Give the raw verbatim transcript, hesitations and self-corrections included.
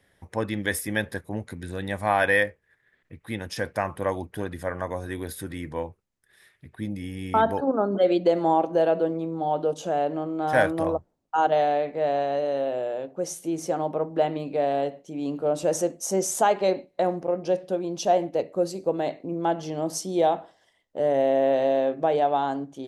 un po' di investimento e comunque bisogna fare e qui non c'è tanto la cultura di fare una cosa di questo tipo. E quindi, Ma tu boh, non devi demordere ad ogni modo, cioè non, non certo, lasciare che questi siano problemi che ti vincono. Cioè, se, se sai che è un progetto vincente, così come immagino sia, eh, vai avanti.